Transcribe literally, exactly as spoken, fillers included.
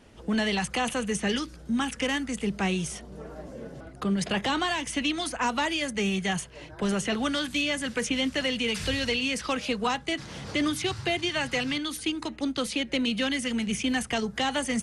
una de las casas de salud más grandes del país. Con nuestra cámara accedimos a varias de ellas, pues hace algunos días el presidente del directorio del I E S, Jorge Huátet, denunció pérdidas de al menos cinco punto siete millones de medicinas caducadas en